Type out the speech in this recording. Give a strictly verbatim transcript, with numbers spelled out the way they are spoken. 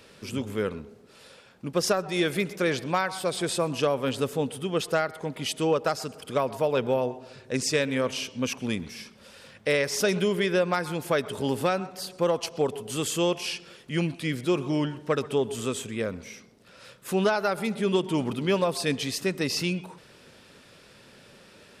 do Governo. No passado dia vinte e três de março, a Associação de Jovens da Fonte do Bastardo conquistou a Taça de Portugal de voleibol em séniores masculinos. É, sem dúvida, mais um feito relevante para o desporto dos Açores e um motivo de orgulho para todos os açorianos. Fundada a vinte e um de outubro de mil novecentos e setenta e cinco,